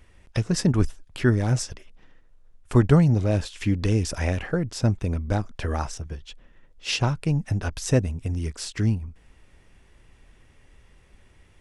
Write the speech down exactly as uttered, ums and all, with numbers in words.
I listened with curiosity, for during the last few days I had heard something about Tarasevich, shocking and upsetting in the extreme.